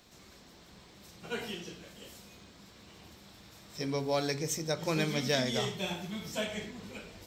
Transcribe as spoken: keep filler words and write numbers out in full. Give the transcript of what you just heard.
Simba ball लेके सीधा कोने में जाएगा।